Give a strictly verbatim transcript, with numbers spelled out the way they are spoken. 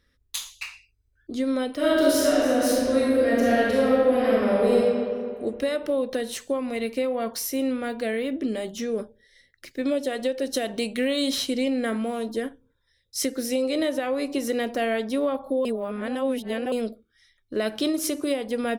Jumatatu saa za asubuhi kunatarajiwa kuwa na mawingu. Upepo utachukua mwelekeo wa kusini magharibi na jua. Kipimo cha joto cha digrii ishirini na moja. Siku zingine za wiki zinatarajiwa kuwa na wingu, lakini siku ya Jumapili